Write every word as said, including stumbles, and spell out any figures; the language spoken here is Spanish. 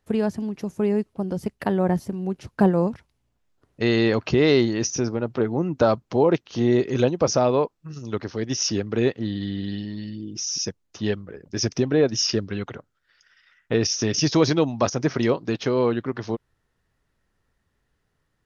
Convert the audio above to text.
frío hace mucho frío y cuando hace calor hace mucho calor? Eh, ok, esta es buena pregunta porque el año pasado, lo que fue diciembre y septiembre, de septiembre a diciembre yo creo, este, sí estuvo haciendo bastante frío, de hecho yo creo que fue